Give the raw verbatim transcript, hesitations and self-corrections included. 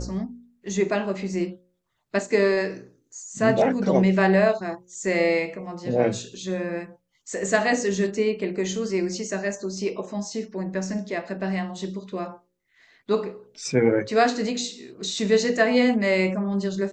façon, je vais pas le refuser. Parce que ça, du coup, dans D'accord. mes valeurs, c'est, comment dire, Ouais. je, je- ça ça reste jeter quelque chose et aussi ça reste aussi offensif pour une personne qui a préparé à manger pour toi. Donc, C'est vrai. tu vois, je te dis que je, je suis végétarienne, mais comment dire, je le